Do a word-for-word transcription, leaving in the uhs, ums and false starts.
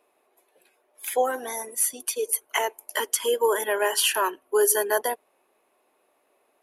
Four men seated at a table in a restaurant with another